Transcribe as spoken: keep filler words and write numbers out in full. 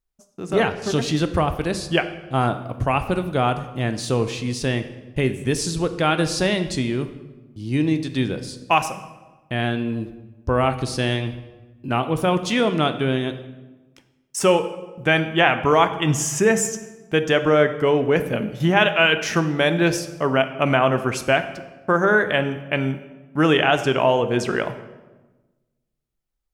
Is that yeah, so she's a prophetess. Yeah. Uh, a prophet of God. And so she's saying, hey, this is what God is saying to you. You need to do this. Awesome. And Barak is saying, not without you, I'm not doing it. So then, yeah, Barak insists that Deborah go with him. He had a tremendous ar- amount of respect for her, and, and really as did all of Israel.